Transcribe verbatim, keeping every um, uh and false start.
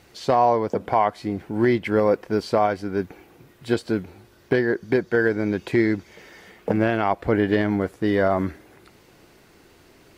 solid with epoxy, re-drill it to the size of the, just a bigger, bit bigger than the tube, and then I'll put it in with the um,